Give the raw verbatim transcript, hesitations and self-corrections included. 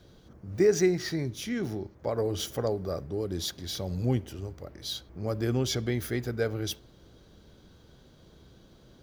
desincentivo para os fraudadores, que são muitos no país. Uma denúncia bem feita deve responder